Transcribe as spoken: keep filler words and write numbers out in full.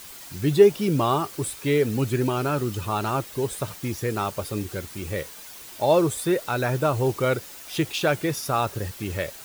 विजय की माँ उसके मुजरिमाना रुझानात को सख्ती से नापसंद करती है और उससे अलहदा होकर शिक्षा के साथ रहती है।